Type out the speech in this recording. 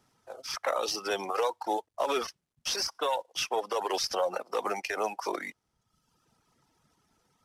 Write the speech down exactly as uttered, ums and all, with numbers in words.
w każdym roku, aby wszystko szło w dobrą stronę, w dobrym kierunku i